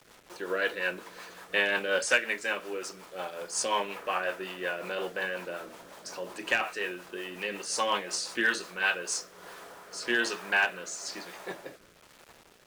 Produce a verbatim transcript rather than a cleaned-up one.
with your right hand. And a second example is a song by the uh, metal band, uh, it's called Decapitated. The name of the song is Spheres of Madness. Spheres of Madness, excuse me.